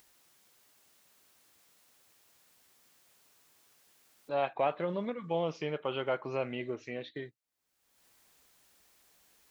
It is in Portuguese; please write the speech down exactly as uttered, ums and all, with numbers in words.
É, quatro é um número bom, assim, né? Pra jogar com os amigos, assim, acho que